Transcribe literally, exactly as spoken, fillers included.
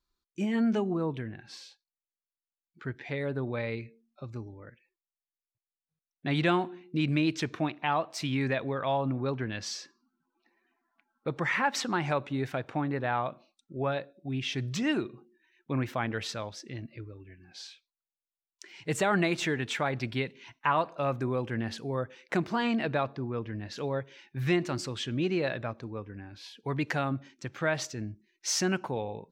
in the wilderness, prepare the way of the Lord. Now, you don't need me to point out to you that we're all in the wilderness, but perhaps it might help you if I pointed out what we should do when we find ourselves in a wilderness. It's our nature to try to get out of the wilderness, or complain about the wilderness, or vent on social media about the wilderness, or become depressed and cynical